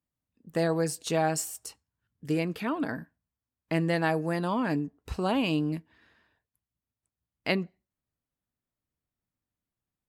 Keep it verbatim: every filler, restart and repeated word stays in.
there was just the encounter. And then I went on playing, and